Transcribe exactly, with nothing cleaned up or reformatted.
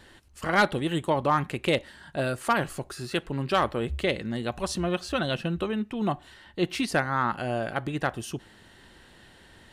Fra l'altro vi ricordo anche che eh, Firefox si è pronunciato e che nella prossima versione, la centoventuno, eh, ci sarà eh, abilitato il supporto